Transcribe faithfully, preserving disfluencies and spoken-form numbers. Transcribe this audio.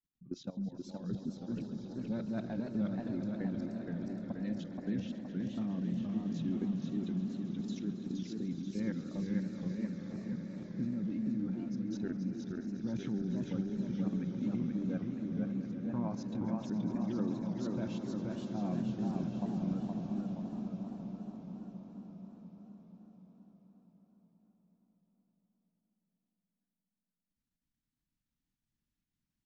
the self-stars, that that that that financial fish um to to strip the state there of you know the even certain certain thresholds like economic that that cross to enter to the euros special special um